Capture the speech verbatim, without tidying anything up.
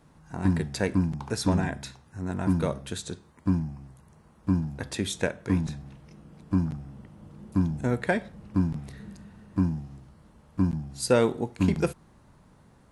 and I could take this one out, and then I've got just a, a two-step beat. Okay? So we'll keep the